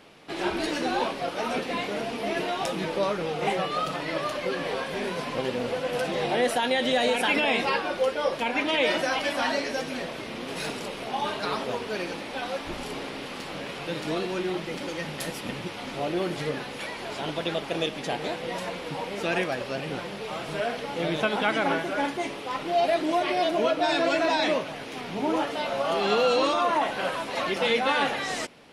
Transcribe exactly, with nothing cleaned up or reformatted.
अरे सानिया जी आइए। कार्तिक भाई, कार्तिक भाई झोल बॉलीवुड देख लो क्या? बॉलीवुड झोल कानपट्टी मत कर मेरे पीछे आके। सॉरी भाई, सॉरी। ये विशाल क्या कर रहा है? अरे बोल रहा है, बोल रहा है, बोल रहा है।